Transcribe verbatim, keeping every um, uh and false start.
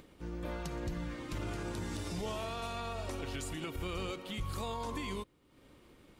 Moi, je suis le feu qui grandit.